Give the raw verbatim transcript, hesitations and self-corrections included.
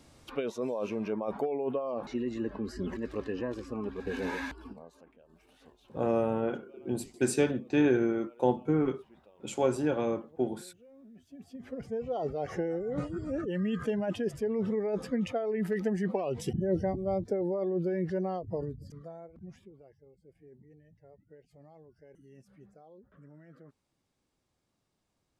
Sper să nu ajungem acolo, dar... Și legile cum sunt? Ne protejează sau nu ne protejează? Asta chiar nu știu să spun. Uh, une spécialité uh, qu'on peut choisir uh, pour... Deja, dacă emitem aceste lucruri, atunci îl infectăm și pe alții. Deocamdată valul de încă n-a apărut, dar nu știu dacă o să fie bine ca personalul care e în spital, din momentul